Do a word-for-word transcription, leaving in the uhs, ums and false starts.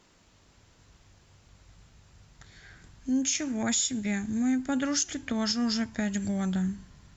ничего себе моей подружки тоже уже пять года